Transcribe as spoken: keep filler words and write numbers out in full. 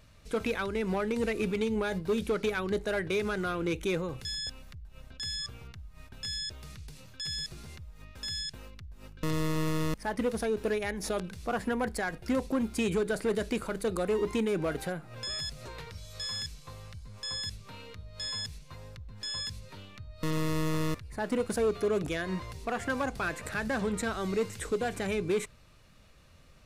चोटी आउने मर्निङ र इभिनिङमा दुई चोटी आउने तर डेमा नआउने के हो? साथीहरुको सही उत्तर एन शब्द। प्रश्न नम्बर चार, त्यो कुन चीज हो जसले जति खर्च गर्यो उति नै बढ्छ? साथीहरुको सही उत्तर हो ज्ञान। प्रश्न नम्बर पाँच, खाँदा हुन्छ अमृत, छुँदा चाहे विष।